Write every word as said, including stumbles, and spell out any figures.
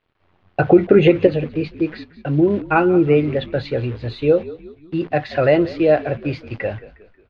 Acull projectes artístics amb un alt nivell d'especialització i excel·lència artística.